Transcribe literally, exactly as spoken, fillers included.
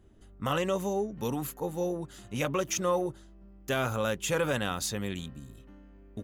Malinovou, borůvkovou, jablečnou, tahle červená se mi líbí.